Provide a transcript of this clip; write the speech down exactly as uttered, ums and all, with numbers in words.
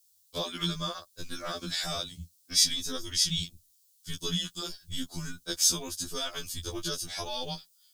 قال العلماء أن العام الحالي عشرين ثلاثة وعشرين في طريقه ليكون الأكثر ارتفاعا في درجات الحرارة